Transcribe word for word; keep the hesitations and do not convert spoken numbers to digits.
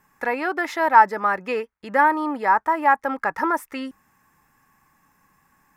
त्रयोदश राजमार्गे इदानीं यातायातं कथम् अस्ति?